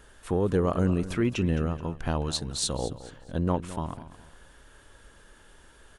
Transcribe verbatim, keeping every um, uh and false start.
For there are only three genera of powers in the soul, and not five.